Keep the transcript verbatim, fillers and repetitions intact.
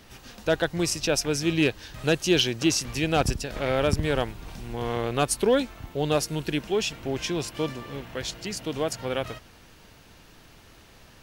Так как мы сейчас возвели на те же десять двенадцать размером надстрой, у нас внутри площадь получилась сто, почти сто двадцать квадратов.